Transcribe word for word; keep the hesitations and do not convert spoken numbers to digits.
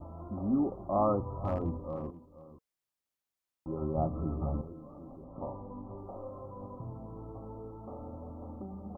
You are a part of your reaction time.